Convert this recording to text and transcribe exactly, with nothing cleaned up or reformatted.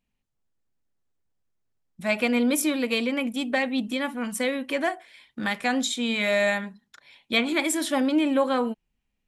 فكان الميسيو اللي جاي لنا جديد بقى بيدينا فرنساوي وكده، ما كانش آه، يعني احنا لسه مش فاهمين اللغة